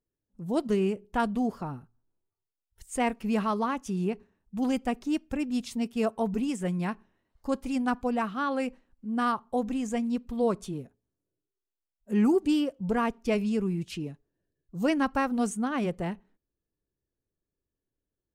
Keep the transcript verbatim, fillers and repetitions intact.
води та духа. В церкві Галатії були такі прибічники обрізання, котрі наполягали на обрізанні плоті. Любі браття віруючі, ви, напевно, знаєте,